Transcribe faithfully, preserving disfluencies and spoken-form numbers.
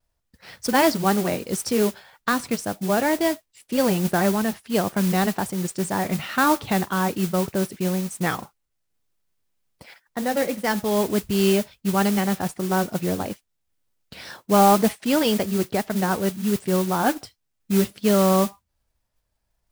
So that is one way, is to ask yourself, what are the feelings that I want to feel from manifesting this desire, and how can I evoke those feelings now? Another example would be you want to manifest the love of your life. Well, the feeling that you would get from that would, you would feel loved, you would feel